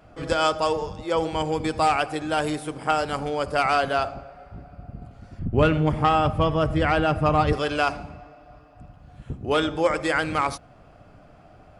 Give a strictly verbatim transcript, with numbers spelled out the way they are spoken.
يبدأ يومه بطاعة الله سبحانه وتعالى والمحافظة على فرائض الله والبعد عن معصيته.